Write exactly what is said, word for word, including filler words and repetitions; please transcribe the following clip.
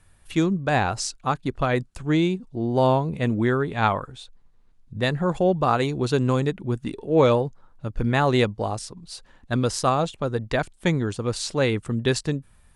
Fune Bass occupied three long and weary hours. Then her whole body was anointed with the oil of pimalia blossoms and massaged by the deft fingers of a slave from distant